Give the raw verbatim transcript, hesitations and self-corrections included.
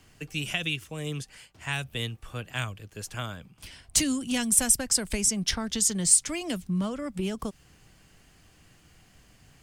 like the heavy flames have been put out at this time. Two young suspects are facing charges in a string of motor vehicle